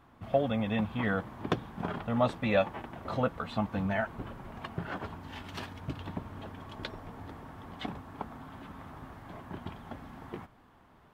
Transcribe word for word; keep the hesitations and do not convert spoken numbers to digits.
holding it in here. There must be a clip or something there.